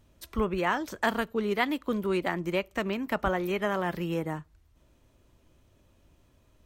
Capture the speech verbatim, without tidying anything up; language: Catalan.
Els pluvials es recolliran i conduiran directament cap a la llera de la riera.